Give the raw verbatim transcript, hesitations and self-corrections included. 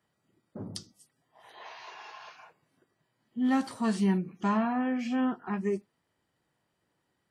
La troisième page avec